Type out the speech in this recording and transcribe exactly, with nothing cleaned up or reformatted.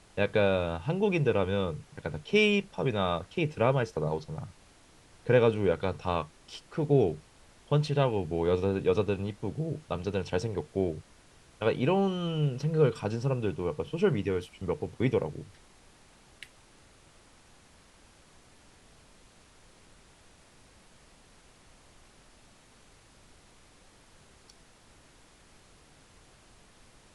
약간 한국인들 하면 약간 다 K-팝이나 K 드라마에서 다 나오잖아. 그래가지고 약간 다 키 크고 펀치하고 뭐 여자 여자들은 이쁘고 남자들은 잘생겼고 약간 이런 생각을 가진 사람들도 약간 소셜 미디어에서 좀 몇 번 보이더라고.